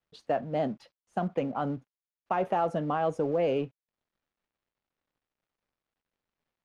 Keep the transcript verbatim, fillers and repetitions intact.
that meant something on five thousand miles away